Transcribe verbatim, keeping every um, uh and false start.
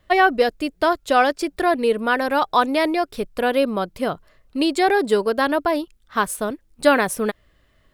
ଅଭିନୟ ବ୍ୟତୀତ ଚଳଚ୍ଚିତ୍ର ନିର୍ମାଣର ଅନ୍ୟାନ୍ୟ କ୍ଷେତ୍ରରେ ମଧ୍ୟ ନିଜର ଯୋଗଦାନ ପାଇଁ ହାସନ୍ ଜଣାଶୁଣା ।